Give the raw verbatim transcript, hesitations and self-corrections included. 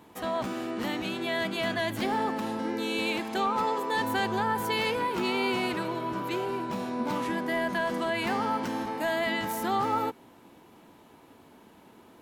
Для меня не надел никто знак согласия и любви. Может, это твое кольцо?